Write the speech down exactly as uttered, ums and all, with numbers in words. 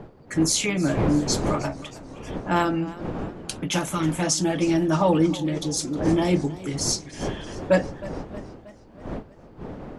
consumer in this product, um, which I find fascinating, and the whole internet has enabled this. But